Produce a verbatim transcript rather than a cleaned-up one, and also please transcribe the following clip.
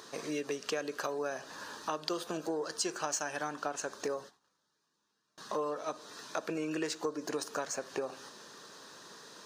ये भाई क्या लिखा हुआ है, आप दोस्तों को अच्छे खासा हैरान कर सकते हो और अप, अपनी इंग्लिश को भी दुरुस्त कर सकते हो।